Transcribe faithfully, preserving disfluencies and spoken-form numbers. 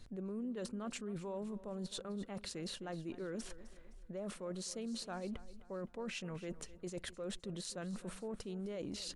The Moon does not revolve upon its own axis like the Earth, therefore the same side, or a portion of it, is exposed to the Sun for fourteen days.